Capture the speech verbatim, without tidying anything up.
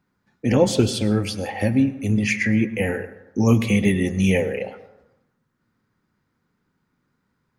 It also serves the heavy industry located in the area.